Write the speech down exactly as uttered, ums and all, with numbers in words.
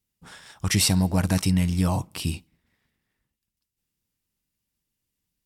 o ci siamo guardati negli occhi.